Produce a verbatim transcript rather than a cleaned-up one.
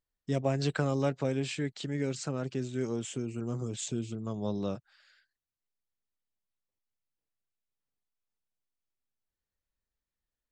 Yabancı kanallar paylaşıyor. Kimi görsem herkes diyor ölse üzülmem, ölse üzülmem valla.